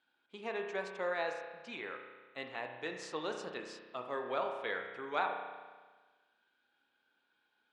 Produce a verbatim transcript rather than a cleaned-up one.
He had addressed her as dear, and had been solicitous of her welfare throughout.